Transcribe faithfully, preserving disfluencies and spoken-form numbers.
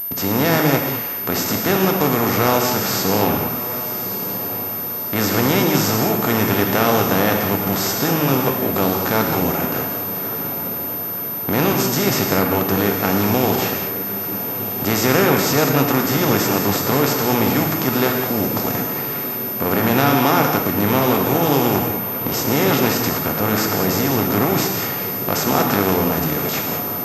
тенями постепенно погружался в сон. Извне ни звука не долетало до этого пустынного уголка города. Минут с десять работали они молча. Дезире усердно трудилась над устройством юбки для куклы. По временам Марта поднимала голову и с нежностью, в которой сквозила грусть, посматривала на девочку.